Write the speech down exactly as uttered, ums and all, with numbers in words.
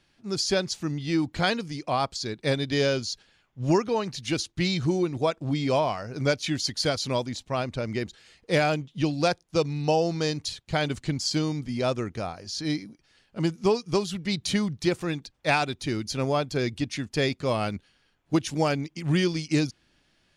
In the sense from you, kind of the opposite, and it is we're going to just be who and what we are, and that's your success in all these primetime games, and you'll let the moment kind of consume the other guys. I mean, those, those would be two different attitudes, and I wanted to get your take on which one really is